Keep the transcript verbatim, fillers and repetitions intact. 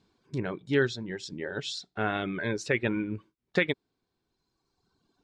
you know, years and years and years. Um, and it's taken taken